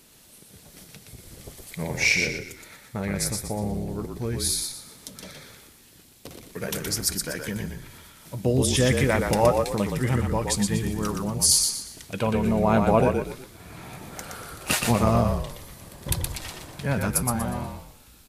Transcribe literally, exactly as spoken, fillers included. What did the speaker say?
Oh shit. I got stuff falling all over the place. What I do is let's get back in it. A Bulls jacket I bought for like three hundred bucks and didn't even wear it once. I don't even know why I bought it. But uh, yeah, that's my. Uh,